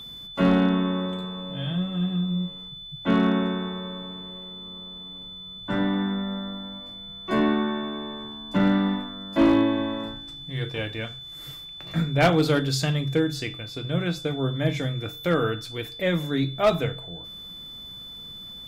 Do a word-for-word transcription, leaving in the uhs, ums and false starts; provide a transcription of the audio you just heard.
And you get the idea. That was our descending third sequence. So notice that we're measuring the thirds with every other chord.